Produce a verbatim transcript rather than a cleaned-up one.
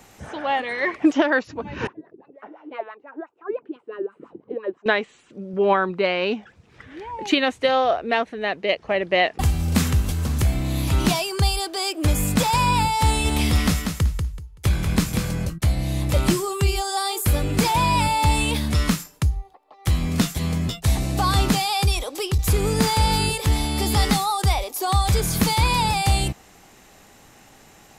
sweater. To her sweater. It's a nice warm day. Yay. Chino's still mouthing that bit quite a bit. Yeah, you made a big mistake. That you will realize someday. By then it'll be too late. Cause I know that it's all just fake.